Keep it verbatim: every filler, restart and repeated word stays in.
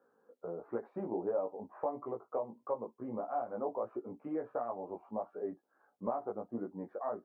uh, flexibel, heel erg ontvankelijk, kan, kan dat prima aan. En ook als je een keer 's avonds of 's nachts eet, maakt dat natuurlijk niks uit.